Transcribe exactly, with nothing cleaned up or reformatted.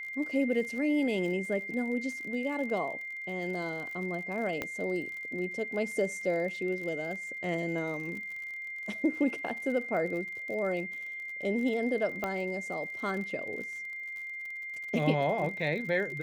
okay, but it's raining. And he's like, no, we just, we gotta go. And uh, I'm like, all right. So we, we took my sister. She was with us. And um, we got to the park. It was pouring. And he ended up buying us all ponchos. Oh, okay. Very